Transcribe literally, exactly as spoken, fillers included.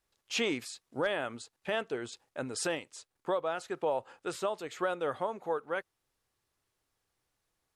Chiefs, Rams, Panthers, and the Saints. Pro basketball, the Celtics ran their home court record.